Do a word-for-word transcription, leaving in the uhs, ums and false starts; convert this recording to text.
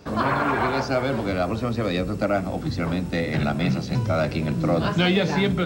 Bueno, yo quería saber, porque la próxima semana ya tú estarás oficialmente en la mesa sentada aquí en el trono. No, ella siempre...